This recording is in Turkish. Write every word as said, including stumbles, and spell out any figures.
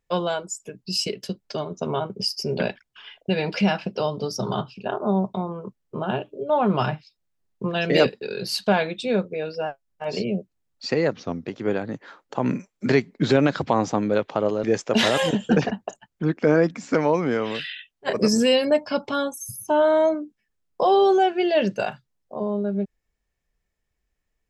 olan işte bir şey tuttuğun zaman üstünde ne bileyim kıyafet olduğu zaman filan o, onlar normal. Bunların Şey yap, bir e, süper gücü yok, bir özelliği yok. şey yapsam peki böyle hani tam direkt üzerine kapansam böyle paraları deste para sürüklenerek gitsem olmuyor mu? Ha, O da üzerine kapansan o olabilir de. O olabilir.